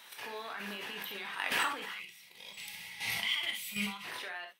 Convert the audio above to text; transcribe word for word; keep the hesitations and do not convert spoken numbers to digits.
school or maybe junior high, probably high school. I had a smock dress.